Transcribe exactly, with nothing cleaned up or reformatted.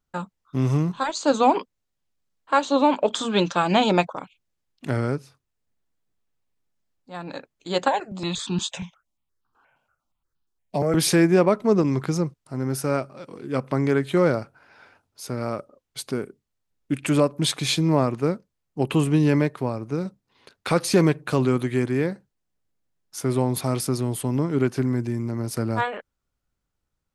Hı hı. Her sezon her sezon otuz bin tane yemek var. Evet. Yani yeter diye düşünmüştüm. Ama bir şey diye bakmadın mı kızım? Hani mesela e, yapman gerekiyor ya. Mesela işte üç yüz altmış kişin vardı. otuz bin yemek vardı. Kaç yemek kalıyordu geriye? Sezon her sezon sonu üretilmediğinde mesela. Her